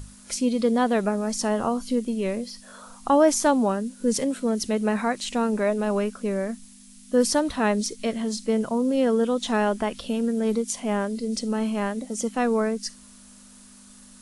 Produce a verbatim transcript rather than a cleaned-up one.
succeeded another by my side all through the years, always someone whose influence made my heart stronger and my way clearer, though sometimes it has been only a little child that came and laid its hand into my hand as if I were its